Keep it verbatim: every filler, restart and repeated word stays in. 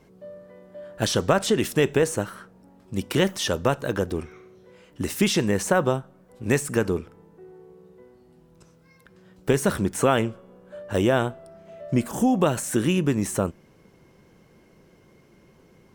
השבת שלפני פסח נקראת שבת הגדול, לפי שנעשה בה נס גדול. פסח מצרים היה מקחו בעשירי בניסן.